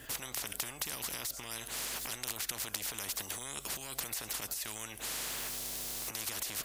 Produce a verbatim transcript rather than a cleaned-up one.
Ne, verdünnt ja auch erstmal andere Stoffe, die vielleicht in ho- hoher Konzentration negativ